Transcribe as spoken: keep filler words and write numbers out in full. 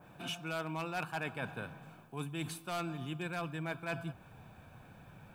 ishbilarmonlar harakati, O'zbekiston Liberal Demokratik